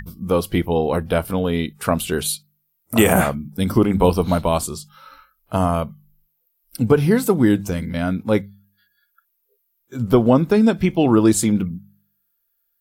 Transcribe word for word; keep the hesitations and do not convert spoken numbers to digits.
those people are definitely Trumpsters. Yeah. Um, including both of my bosses. Uh, but here's the weird thing, man. Like, the one thing that people really seem to